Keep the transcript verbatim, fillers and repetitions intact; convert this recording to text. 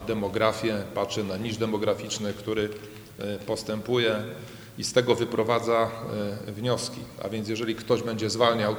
demografię, patrzy na niż demograficzny, który postępuje i z tego wyprowadza wnioski. A więc jeżeli ktoś będzie zwalniał